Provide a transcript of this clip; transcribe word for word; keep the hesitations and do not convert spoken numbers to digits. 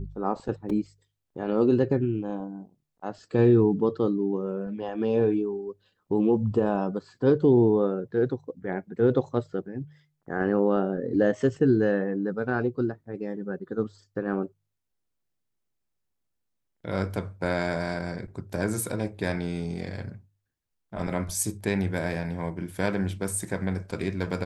في العصر الحديث. يعني الراجل ده كان آه، عسكري وبطل ومعماري و- ومبدع، بس طريقته طريقته خ- يعني بطريقته الخاصة، فاهم؟ يعني هو الأساس اللي اللي بنى عليه كل حاجة، يعني بعد كده بس التاني عمل. آه طب آه كنت عايز أسألك يعني آه عن رمسيس التاني بقى. يعني هو بالفعل مش بس كمل الطريق اللي بدأ